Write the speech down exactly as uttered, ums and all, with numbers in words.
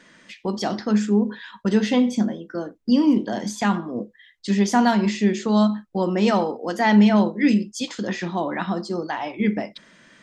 我比较特殊，我就申请了一个英语的项目，就是相当于是说我没有我在没有日语基础的时候，然后就来日本。